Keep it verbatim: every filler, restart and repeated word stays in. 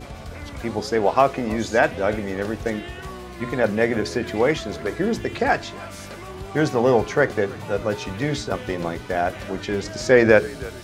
So people say, well, how can you use that, Doug? I mean, everything, you can have negative situations, but here's the catch. Here's the little trick that, that lets you do something like that, which is to say that